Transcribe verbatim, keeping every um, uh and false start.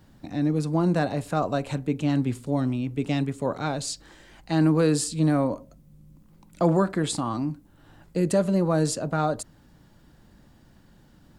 And it was one that I felt like had began before me, began before us, and was, you know, a worker song. It definitely was about